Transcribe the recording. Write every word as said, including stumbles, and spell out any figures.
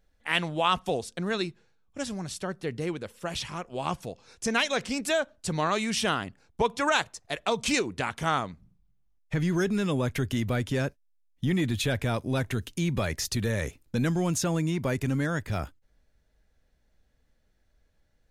and waffles. And really, who doesn't want to start their day with a fresh, hot waffle? Tonight, La Quinta, tomorrow you shine. Book direct at L Q dot com. Have you ridden an electric e-bike yet? You need to check out Lectric E-Bikes today, the number one selling e-bike in America.